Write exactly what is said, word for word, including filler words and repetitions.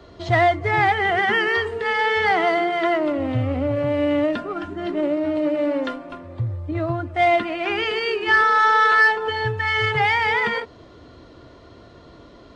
शजर से गुजरे यूं तेरी